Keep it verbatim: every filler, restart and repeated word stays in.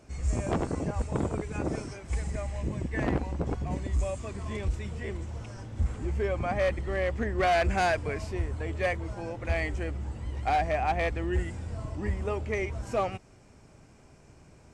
Yeah, y'all motherfuckers out there, baby. Kept y'all motherfucking game on, on these motherfuckers G M C Jimmy. You feel me? I had the Grand Prix riding hot, but shit, they jacked me for it, but I ain't tripping. I had I had to re relocate something.